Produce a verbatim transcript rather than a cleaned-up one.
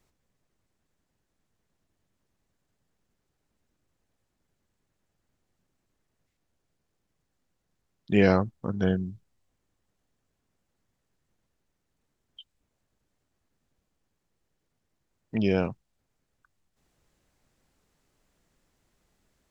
Yeah, and then yeah,